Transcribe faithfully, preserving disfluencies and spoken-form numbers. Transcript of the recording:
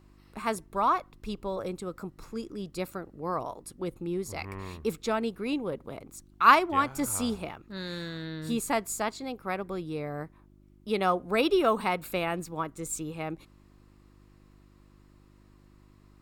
has brought people into a completely different world with music. Mm. If Johnny Greenwood wins, I want yeah. to see him. Mm. He's had such an incredible year. You know, Radiohead fans want to see him.